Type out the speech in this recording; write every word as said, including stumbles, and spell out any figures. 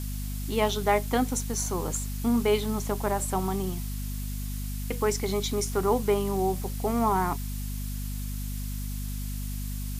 e ajudar tantas pessoas. Um beijo no seu coração, maninha. Depois que a gente misturou bem o ovo com a